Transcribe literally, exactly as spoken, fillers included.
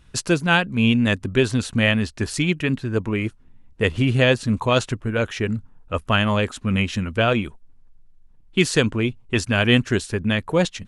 This does not mean that the businessman is deceived into the belief that he has in cost of production a final explanation of value. He simply is not interested in that question.